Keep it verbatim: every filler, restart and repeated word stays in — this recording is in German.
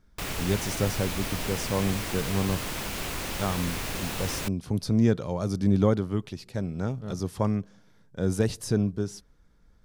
Und jetzt ist das halt wirklich der Song, der immer noch ja, am besten funktioniert auch, also den die Leute wirklich kennen, ne? Ja. Also von äh, sechzehn bis